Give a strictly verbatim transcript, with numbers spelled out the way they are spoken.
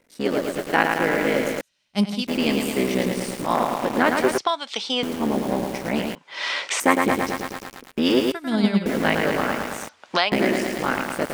helix, if that's where it is. And keep the incision small, but not too small that the hematoma won't drain. Second, be familiar with Langer lines. Langer's lines, that's